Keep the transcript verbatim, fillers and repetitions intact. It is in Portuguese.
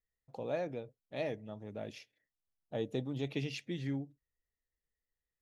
colega, é, na verdade. Aí teve um dia que a gente pediu.